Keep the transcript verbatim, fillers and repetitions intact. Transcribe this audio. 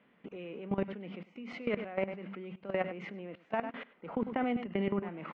eh, hemos hecho un ejercicio y a través del proyecto de A P S Universal de justamente tener una mejor